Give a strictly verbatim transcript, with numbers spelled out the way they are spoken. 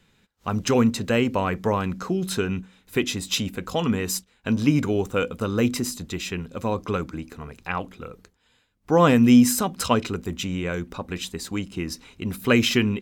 I'm joined today by Brian Coulton, Fitch's chief economist and lead author of the latest edition of our Global Economic Outlook. Brian, the subtitle of the G E O published this week is Inflation